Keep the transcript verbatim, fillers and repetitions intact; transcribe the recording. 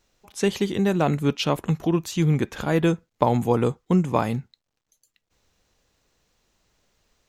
hauptsächlich in der Landwirtschaft und produzieren Getreide, Baumwolle und Wein.